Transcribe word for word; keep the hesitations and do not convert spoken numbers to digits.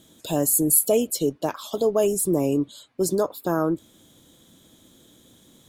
person stated that Holloway's name was not found